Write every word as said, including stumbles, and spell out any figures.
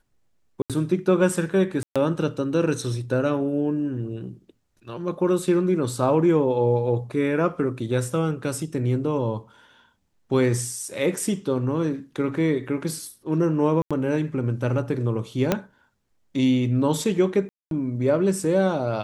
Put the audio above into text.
Pues un TikTok acerca de que estaban tratando de resucitar a un, no me acuerdo si era un dinosaurio o, o qué era, pero que ya estaban casi teniendo pues éxito, ¿no? Y Creo que, creo que es una nueva manera de implementar la tecnología y no sé yo qué tan viable sea